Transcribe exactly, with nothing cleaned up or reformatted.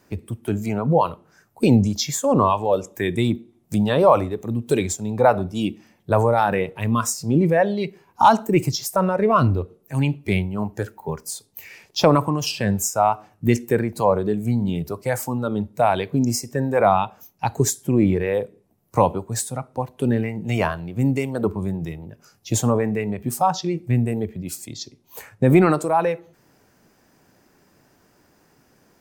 che tutto il vino è buono. Quindi ci sono a volte dei vignaioli, dei produttori che sono in grado di lavorare ai massimi livelli, altri che ci stanno arrivando. È un impegno, un percorso. C'è una conoscenza del territorio, del vigneto, che è fondamentale, quindi si tenderà a costruire proprio questo rapporto nelle, negli anni, vendemmia dopo vendemmia. Ci sono vendemmie più facili, vendemmie più difficili. Nel vino naturale